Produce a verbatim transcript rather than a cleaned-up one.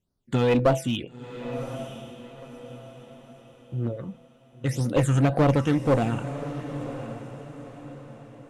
Todo el vacío. No. Eso, es- eso es la cuarta temporada.